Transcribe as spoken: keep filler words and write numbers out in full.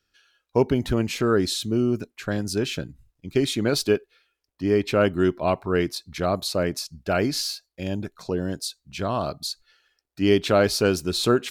hoping to ensure a smooth transition. In case you missed it, D H I Group operates job sites Dice and Clearance Jobs. D H I says the search